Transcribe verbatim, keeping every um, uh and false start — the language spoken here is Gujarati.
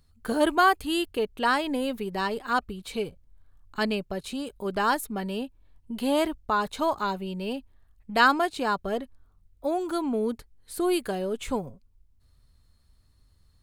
ઘરમાંથી કેટલાયને વિદાય આપી છે, અને પછી ઉદાસ મને, ઘેર પાછો આવીને, ડામચિયા પર ઊંઘમૂધ સૂઈ ગયો છું.